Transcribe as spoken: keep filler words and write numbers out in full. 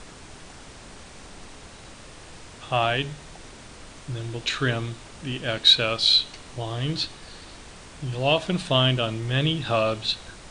hide, and then we'll trim the excess lines. You'll often find on many hubs